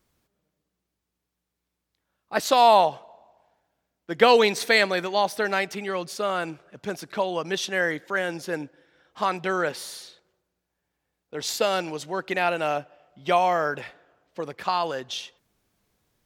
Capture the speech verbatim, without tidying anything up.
I saw the Goings family that lost their nineteen-year-old son at Pensacola, missionary friends in Honduras. Their son was working out in a yard for the college.